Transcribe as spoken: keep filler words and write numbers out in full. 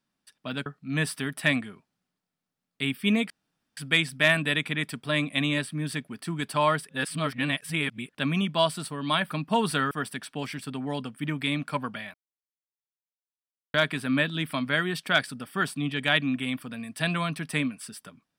by the Mister Tengu, a Phoenix-based band dedicated to playing N E S music with two guitars. The Mini Bosses were my composer's first exposure to the world of video game cover bands. The track is a medley from various tracks of the first Ninja Gaiden game for the Nintendo Entertainment System.